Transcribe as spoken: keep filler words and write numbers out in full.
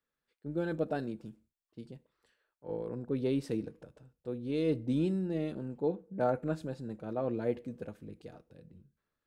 क्योंकि उन्हें पता नहीं थी, ठीक है, और उनको यही सही लगता था। तो ये दीन ने उनको डार्कनेस में से निकाला और लाइट की तरफ लेके आता है दीन।